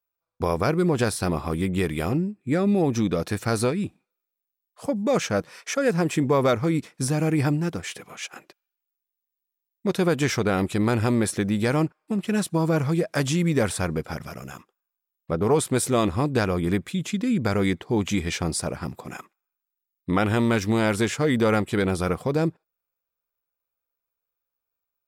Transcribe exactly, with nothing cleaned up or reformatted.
باور به مجسمه های گریان یا موجودات فضایی؟ خب باشد، شاید همچین باورهایی ضرری هم نداشته باشند. متوجه شدم که من هم مثل دیگران ممکن است باورهای عجیبی در سر بپرورانم و درست مثل آنها دلایل پیچیده‌ای برای توجیهشان سرهم کنم. من هم مجموعه ارزش‌هایی دارم که به نظر خودم